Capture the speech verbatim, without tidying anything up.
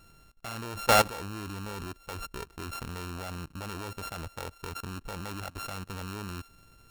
And also I got really annoyed with Facebook recently when, when it was the summer solstice and you thought maybe you had the same thing on your news